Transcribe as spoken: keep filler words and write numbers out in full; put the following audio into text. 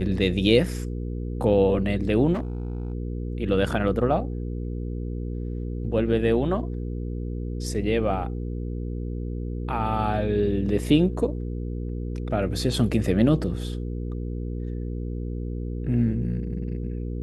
el de diez con el de uno y lo deja en el otro lado. Vuelve de uno, se lleva al de cinco. Claro, pues sí, son quince minutos.